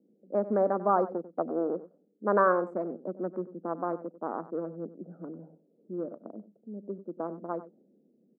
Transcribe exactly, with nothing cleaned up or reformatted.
että meidän vaikuttavuus, mä näen sen, että me pystytään vaikuttamaan asioihin ihan hirveästi. Me pystytään vaikuttamaan